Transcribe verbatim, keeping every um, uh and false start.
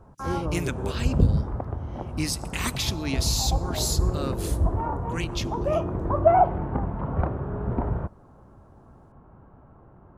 in the Bible is actually a source of great joy.